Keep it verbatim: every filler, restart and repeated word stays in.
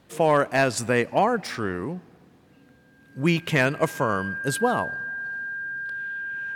far as they are true, we can affirm as well.